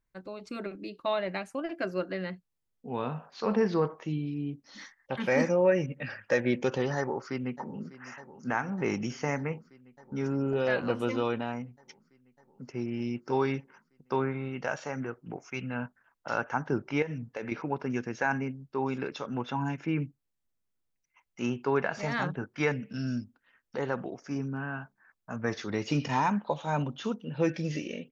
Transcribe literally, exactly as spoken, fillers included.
mà tôi chưa được đi coi này, đang sốt hết cả ruột đây này. Ủa, sốt hết ruột thì đặt vé thôi. Tại vì tôi thấy hai bộ phim này cũng đáng để đi xem ấy. Như ờ, À, đợt ông vừa xem. rồi này thì tôi tôi đã xem được bộ phim ờ, ờ, Thám Tử Kiên. Tại vì không có thời nhiều thời gian nên tôi lựa chọn một trong hai phim. Thì tôi đã Thế xem Thám à? Tử Kiên. Ừ. Đây là bộ phim ờ, ờ, về chủ đề trinh thám, có pha một chút hơi kinh dị ấy.